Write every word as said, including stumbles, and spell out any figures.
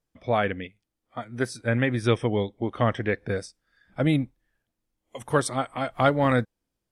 apply to me. Uh, this, and maybe Zilpha will, will contradict this. I mean, of course, I, I, I want to